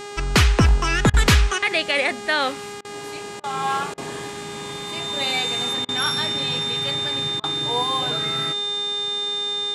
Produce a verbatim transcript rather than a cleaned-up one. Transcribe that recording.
Aday ka dito. Sipa. Siyempre, ganun sa minaan eh. Bigan pa ni Paol.